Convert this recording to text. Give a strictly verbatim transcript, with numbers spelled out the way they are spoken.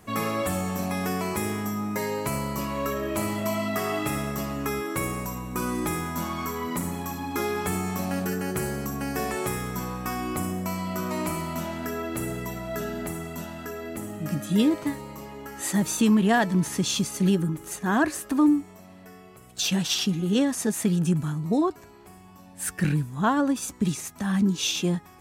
Где-то совсем рядом со счастливым царством, в чаще леса среди болот, скрывалось пристанище